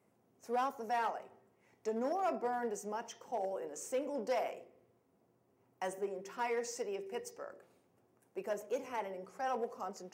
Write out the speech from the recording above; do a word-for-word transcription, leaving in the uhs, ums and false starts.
throughout the valley. Donora burned as much coal in a single day as the entire city of Pittsburgh, because it had an incredible concentration